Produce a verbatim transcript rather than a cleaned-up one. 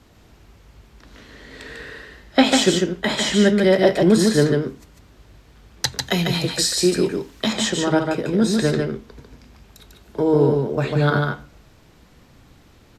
احشمك مسلم أين حكستيلو احشم راك مسلم وإحنا